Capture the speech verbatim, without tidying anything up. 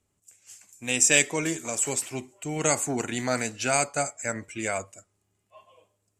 Nei secoli la sua struttura fu rimaneggiata e ampliata.